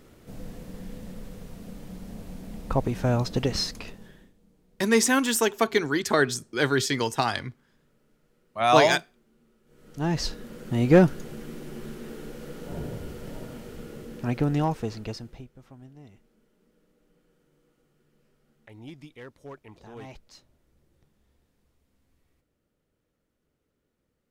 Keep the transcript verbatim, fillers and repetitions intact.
Copy files to disk. And they sound just like fucking retards every single time. Well, like, I... nice. There you go. Can I go in the office and get some paper from in there? I need the airport employee. Damn it.